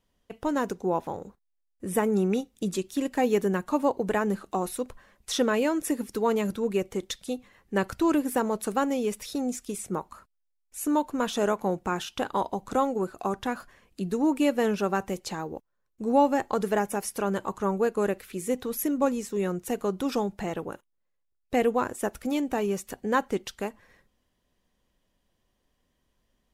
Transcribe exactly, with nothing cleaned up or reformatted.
ponad głową. Za nimi idzie kilka jednakowo ubranych osób, trzymających w dłoniach długie tyczki, na których zamocowany jest chiński smok. Smok ma szeroką paszczę o okrągłych oczach i długie, wężowate ciało. Głowę odwraca w stronę okrągłego rekwizytu symbolizującego dużą perłę. Perła zatknięta jest na tyczkę,